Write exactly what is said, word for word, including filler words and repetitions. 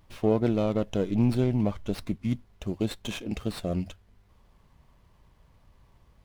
vorgelagerter Inseln macht das Gebiet touristisch interessant.